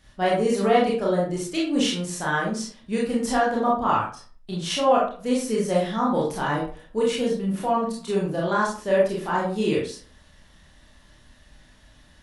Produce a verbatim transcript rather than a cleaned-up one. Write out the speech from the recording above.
By these radical and distinguishing signs, you can tell them apart. In short, this is a humble type which has been formed during the last thirty-five years.